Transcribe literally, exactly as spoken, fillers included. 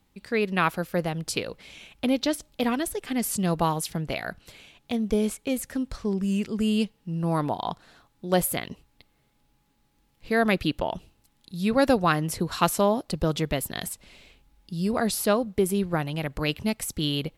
you create an offer for them too. And it just, it honestly kind of snowballs from there. And this is completely normal. Listen, here are my people. You are the ones who hustle to build your business. You are so busy running at a breakneck speed